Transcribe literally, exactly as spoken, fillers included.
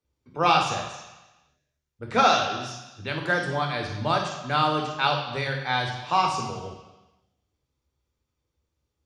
process. Because the Democrats want as much knowledge out there as possible